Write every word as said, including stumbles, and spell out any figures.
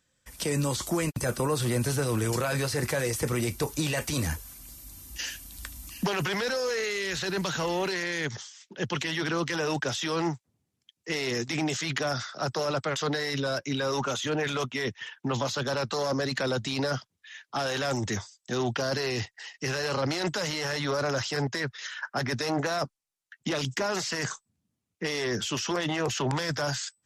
que nos cuente a todos los oyentes de W Radio acerca de este proyecto iLatina. Bueno, primero eh, ser embajador eh, es porque yo creo que la educación eh, dignifica a todas las personas y la, y la educación es lo que nos va a sacar a toda América Latina adelante. Educar eh, es dar herramientas y es ayudar a la gente a que tenga y alcance eh, sus sueños, sus metas